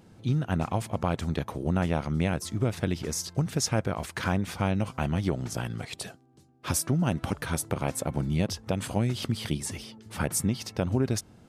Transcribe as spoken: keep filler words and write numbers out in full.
ihn eine Aufarbeitung der Corona-Jahre mehr als überfällig ist und weshalb er auf keinen Fall noch einmal jung sein möchte. Hast du meinen Podcast bereits abonniert? Dann freue ich mich riesig. Falls nicht, dann hole das